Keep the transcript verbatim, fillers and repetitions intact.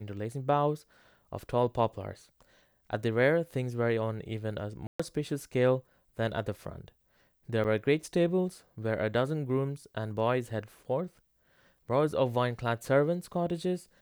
interlacing boughs of tall poplars. At the rear, things vary on even a more spacious scale than at the front. There were great stables, where a dozen grooms and boys head forth, rows of vine-clad servants' cottages,